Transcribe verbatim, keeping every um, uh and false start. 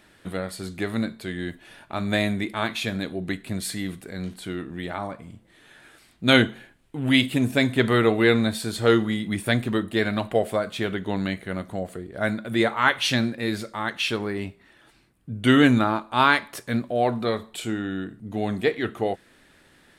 universe has given it to you, and then the action, it will be conceived into reality. Now, we can think about awareness as how we, we think about getting up off that chair to go and making a coffee. And the action is actually doing that act in order to go and get your coffee.